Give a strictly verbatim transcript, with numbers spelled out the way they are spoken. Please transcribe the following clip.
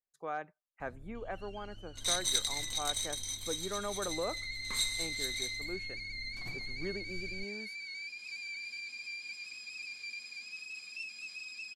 Squad. Have you ever wanted to start your own podcast, but you don't know where to look? Anchor is your solution. It's really easy to use.